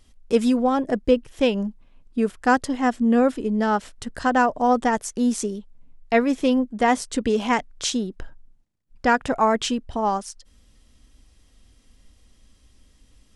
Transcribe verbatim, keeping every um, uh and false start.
If you want a big thing, you've got to have nerve enough to cut out all that's easy, everything that's to be had cheap. Doctor Archie paused.